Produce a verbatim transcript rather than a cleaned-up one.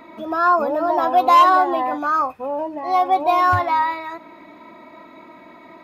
Mickey Mouse, no la video, Mickey Mouse, la video, la